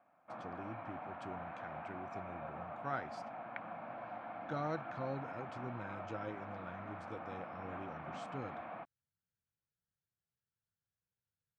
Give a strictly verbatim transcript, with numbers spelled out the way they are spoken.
to lead people to an encounter with the newborn Christ. God called out to the Magi in the language that they already understood.